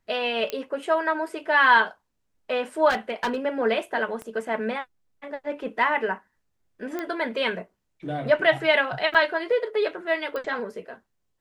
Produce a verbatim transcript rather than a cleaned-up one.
eh, y escucho una música eh, fuerte, a mí me molesta la música, o sea, me da ganas de quitarla. No sé si tú me entiendes. Claro, Yo claro. prefiero, eh, cuando estoy triste, yo prefiero ni escuchar música.